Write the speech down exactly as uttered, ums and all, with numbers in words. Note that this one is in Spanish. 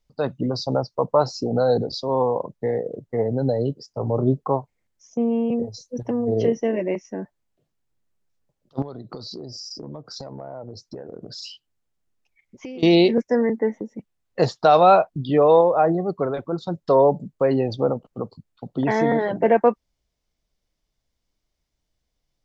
Tranquilos son las papas y un aderezo que, que venden ahí, que está muy rico. Sí, me Este, gusta mucho ese aderezo. está muy rico. Es, es uno que se llama Bestia de algo así. Sí, Y justamente es ese. estaba yo, ah, ya me acordé cuál faltó, Popeyes. Bueno, pero Popeyes tiene Ah, como, pero pap-